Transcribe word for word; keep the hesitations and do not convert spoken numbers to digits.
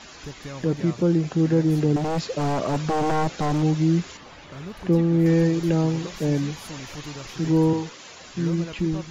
The people included in the list are Abdullah Tamugi, Tung Ye Nang, and Go Yu Chu.